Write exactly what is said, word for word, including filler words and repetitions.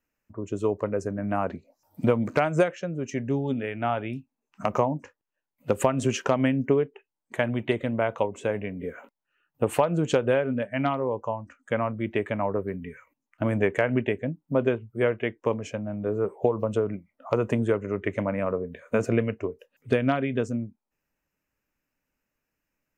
which is opened as an N R E. The transactions which you do in the N R E account, the funds which come into it can be taken back outside India. The funds which are there in the N R O account cannot be taken out of India. I mean, they can be taken, but we have to take permission, and there's a whole bunch of other things you have to do to take your money out of India. There's a limit to it. The N R E doesn't